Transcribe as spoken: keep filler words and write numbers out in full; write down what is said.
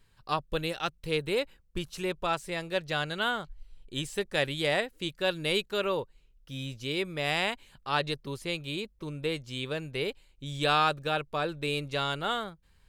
अपने हत्थै दे पिछले पासे आंह्‌गर जानना आं। इस करियै फिकर नेईं करो की जे में अज्ज तुसें गी तुं'दे जीवन दे यादगार पल देन जा ना आं।